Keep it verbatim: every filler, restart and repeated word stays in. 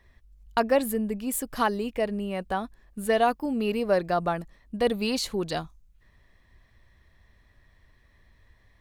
ਅਗਰ ਜ਼ਿੰਦਗੀ ਸੁਖਾਲੀ ਕਰਨੀ ਏ ਤਾਂ ਜ਼ਰਾ ਕੁ ਮੇਰੇ ਵਰਗਾ ਬਣ, ਦਰਵੇਸ਼ ਹੋ ਜਾ.